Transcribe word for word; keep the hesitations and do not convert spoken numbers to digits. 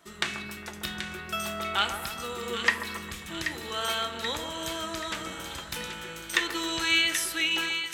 A flor, o amor, tudo isso em